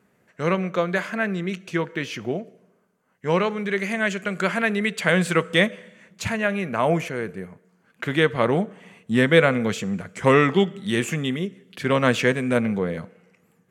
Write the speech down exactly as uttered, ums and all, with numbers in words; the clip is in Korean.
여러분 가운데 하나님이 기억되시고 여러분들에게 행하셨던 그 하나님이 자연스럽게 찬양이 나오셔야 돼요. 그게 바로 예배라는 것입니다. 결국 예수님이 드러나셔야 된다는 거예요.